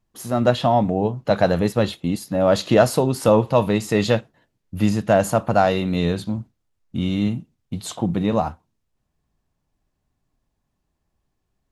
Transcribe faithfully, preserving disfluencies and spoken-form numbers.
precisando achar um amor, tá cada vez mais difícil, né? Eu acho que a solução talvez seja visitar essa praia aí mesmo e, e descobrir lá.